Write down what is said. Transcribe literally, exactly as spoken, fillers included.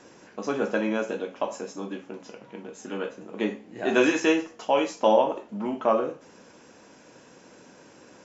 Also, she was telling us that the clouds has no difference, right? Okay, the silhouette. Okay, yeah. Does it say toy store blue color?